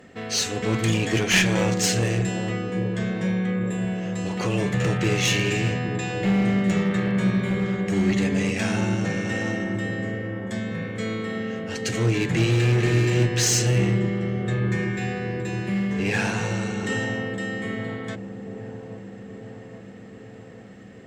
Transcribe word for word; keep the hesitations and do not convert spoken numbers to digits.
Svobodní grošáci okolo poběží, půjdeme já a tvoji bílí psy, já.